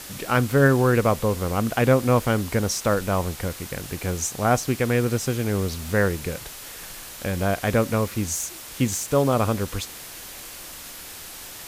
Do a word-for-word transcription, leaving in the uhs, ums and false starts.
I'm very worried about both of them. I'm, I don't know if I'm going to start Dalvin Cook again, because last week I made the decision and it was very good. And I, I don't know if he's he's still not one hundred percent.